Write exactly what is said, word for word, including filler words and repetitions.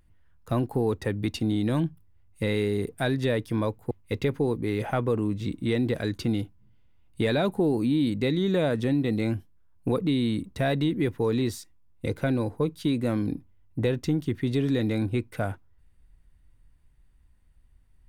kanko tabbitini non e aljaaki makko e tefoɓe habaruji yande altine. Yalako yi dalila jonde nden waɗi taadiɓe police e Kano hokki gam dartinki fijirle nden hikka.